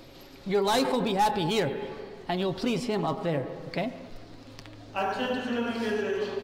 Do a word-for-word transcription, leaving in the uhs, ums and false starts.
Your life will be happy here, and you'll please Him up there. Okay?